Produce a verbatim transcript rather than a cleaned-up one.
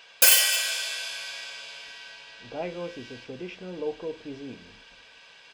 Gyros is a traditional local cuisine.